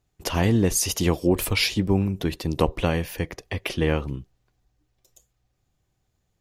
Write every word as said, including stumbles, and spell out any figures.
Zum Teil lässt sich die Rotverschiebung durch den Dopplereffekt erklären.